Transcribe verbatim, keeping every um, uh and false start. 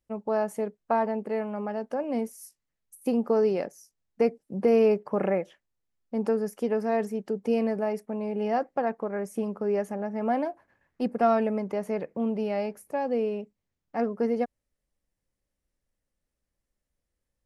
uno puede hacer para entrenar una maratón es cinco días de, de correr. Entonces quiero saber si tú tienes la disponibilidad para correr cinco días a la semana y probablemente hacer un día extra de algo que se llama